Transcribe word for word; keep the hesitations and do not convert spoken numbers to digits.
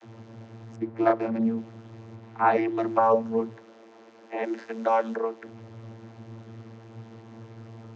Siglap Avenue, I. Marbaum Road, and Sindal Road.